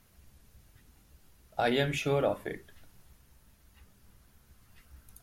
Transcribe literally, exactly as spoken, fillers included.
I am sure of it.